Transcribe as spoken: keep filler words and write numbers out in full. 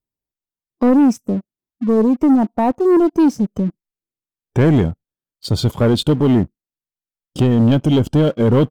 Ορίστε, μπορείτε να πάτε να ρωτήσετε. Τέλεια. Σας ευχαριστώ πολύ. Και μια τελευταία ερώτηση.